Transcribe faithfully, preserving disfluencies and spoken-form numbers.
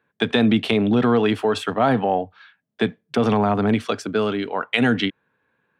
that then became literally for survival that doesn't allow them any flexibility or energy.